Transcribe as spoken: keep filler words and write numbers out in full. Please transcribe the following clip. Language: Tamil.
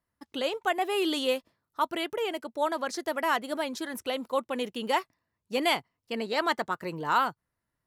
கிளெய்ம் பண்ணவே இல்லையே, அப்புறம் எப்படி எனக்கு போன வருஷத்த விட அதிகமா இன்சூரன்ஸ் கிளெய்ம் கோட் பண்ணிருக்கீங்க? என்ன என்னை ஏமாத்த பார்க்கறீங்களா?